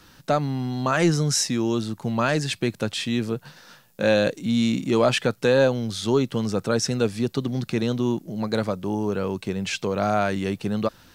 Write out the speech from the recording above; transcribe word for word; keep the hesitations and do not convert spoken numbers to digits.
tá mais ansioso, com mais expectativa. É, e eu acho que até uns oito anos atrás você ainda via todo mundo querendo uma gravadora ou querendo estourar e aí querendo